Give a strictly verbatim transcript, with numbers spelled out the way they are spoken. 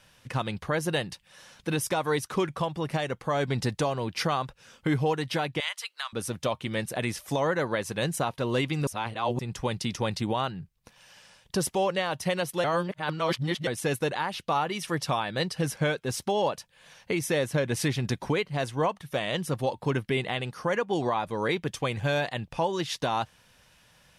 becoming president. The discoveries could complicate a probe into Donald Trump, who hoarded gigantic numbers of documents at his Florida residence after leaving the White House in twenty twenty-one. To sport now, tennis legend says that Ash Barty's retirement has hurt the sport. He says her decision to quit has robbed fans of what could have been an incredible rivalry between her and Polish star